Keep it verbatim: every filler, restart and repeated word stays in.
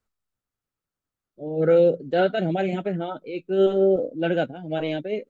और ज्यादातर हमारे यहाँ पे, हाँ, एक लड़का था हमारे यहाँ पे,